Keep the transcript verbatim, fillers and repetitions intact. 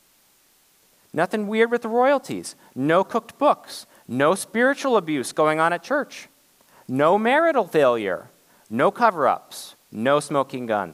Nothing weird with the royalties. No cooked books. No spiritual abuse going on at church. No marital failure. No cover-ups. No smoking guns.